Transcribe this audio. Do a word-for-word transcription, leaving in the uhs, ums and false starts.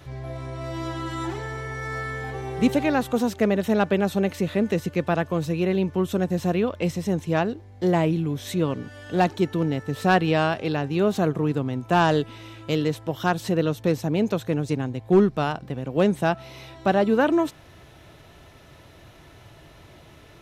Dice que las cosas que merecen la pena son exigentes y que para conseguir el impulso necesario es esencial la ilusión, la quietud necesaria, el adiós al ruido mental, el despojarse de los pensamientos que nos llenan de culpa, de vergüenza, para ayudarnos